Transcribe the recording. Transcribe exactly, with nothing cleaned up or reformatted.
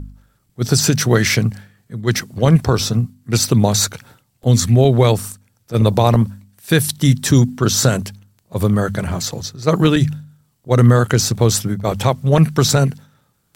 with a situation in which one person, Mister Musk, owns more wealth than the bottom fifty-two percent of American households. Is that really what America is supposed to be about? Top one percent